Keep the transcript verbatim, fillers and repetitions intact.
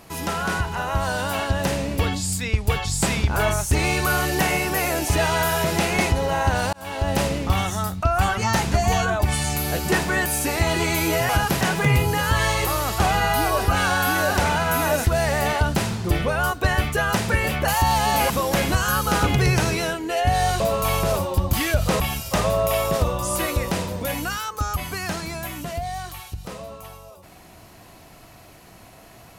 What you see, what you see, bro? I see my name in shining lights. Uh-huh. Oh, uh-huh. yeah, yeah. What else? A different city, yeah. Every night, uh, oh, yeah, I, yeah, I swear the world better prepare for when I'm a billionaire. Oh, yeah. Oh, oh. Sing it. When I'm a billionaire.